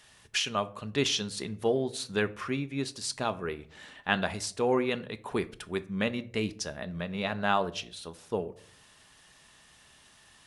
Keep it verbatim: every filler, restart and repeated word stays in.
of conditions involves their previous discovery and a historian equipped with many data and many analogies of thought.